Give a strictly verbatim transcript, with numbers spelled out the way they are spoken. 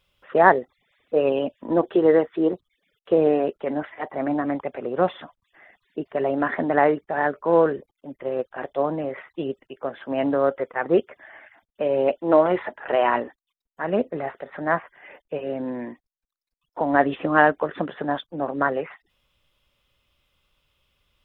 social. Eh, no quiere decir que, que no sea tremendamente peligroso y que la imagen del adicto al alcohol entre cartones y, y consumiendo Tetrabric eh, no es real, ¿vale? Las personas eh, con adicción al alcohol son personas normales